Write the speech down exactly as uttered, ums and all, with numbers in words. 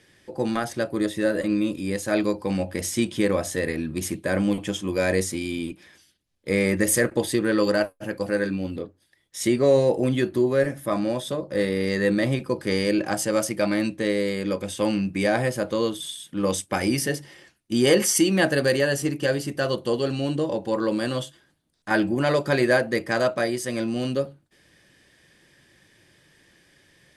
poco más la curiosidad en mí y es algo como que sí quiero hacer, el visitar muchos lugares y eh, de ser posible lograr recorrer el mundo. Sigo un youtuber famoso eh, de México que él hace básicamente lo que son viajes a todos los países y él sí me atrevería a decir que ha visitado todo el mundo o por lo menos alguna localidad de cada país en el mundo.